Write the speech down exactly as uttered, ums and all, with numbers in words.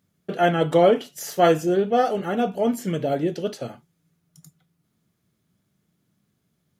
Mit einer Gold-, zwei Silber- und einer Bronzemedaille Dritter.